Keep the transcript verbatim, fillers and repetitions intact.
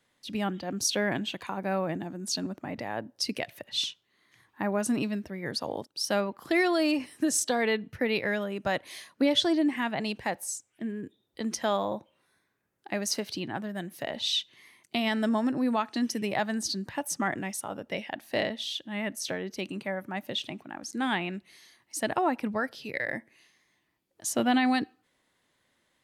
to be on Dempster and Chicago and Evanston with my dad to get fish. I wasn't even three years old. So clearly this started pretty early, but we actually didn't have any pets in, until I was fifteen other than fish. And the moment we walked into the Evanston PetSmart and I saw that they had fish, and I had started taking care of my fish tank when I was nine, I said, oh, I could work here. So then I went